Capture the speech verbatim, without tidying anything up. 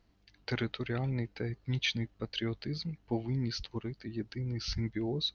Територіальний та етнічний патріотизм повинні створити єдиний симбіоз